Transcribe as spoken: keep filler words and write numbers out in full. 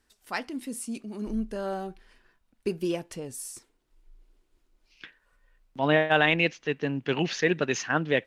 Fällt denn für Sie unter Bewährtes? Wenn ich allein jetzt den Beruf selber, das Handwerk